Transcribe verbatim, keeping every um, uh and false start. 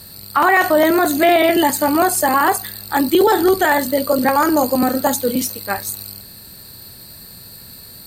Ahora podemos ver las famosas antiguas rutas del contrabando como rutas turísticas.